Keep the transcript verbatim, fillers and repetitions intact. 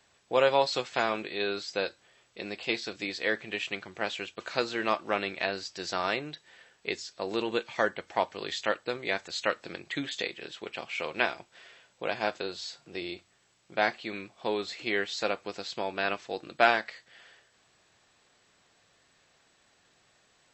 What I've also found is that in the case of these air conditioning compressors, because they're not running as designed, it's a little bit hard to properly start them. You have to start them in two stages, which I'll show now. What I have is the vacuum hose here set up with a small manifold in the back.